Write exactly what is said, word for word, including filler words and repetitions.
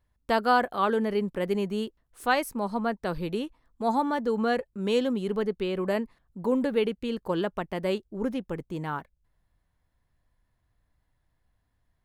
தகார் ஆளுநரின் பிரதிநிதி ஃபைஸ் முகமது தௌஹிடி, முகமது உமர் மேலும் இருபது பேருடன் குண்டுவெடிப்பில் கொல்லப்பட்டதை உறுதிப்படுத்தினார்.